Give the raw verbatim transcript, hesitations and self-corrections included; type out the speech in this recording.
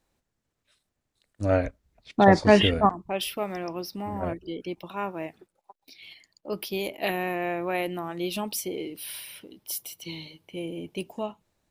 Ouais, je Ouais, pense pas le aussi, ouais. choix, hein, pas le choix, malheureusement, euh, Ouais. les, les bras, ouais. Ok, euh, ouais, non, les jambes, c'est... pff, T'es t'es- t'es- t'es quoi?